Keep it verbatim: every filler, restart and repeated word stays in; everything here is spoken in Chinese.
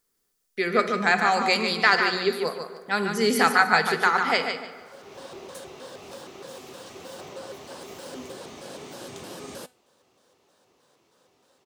比如说品牌方我给你一大堆衣服，然后你自己想办法去搭配。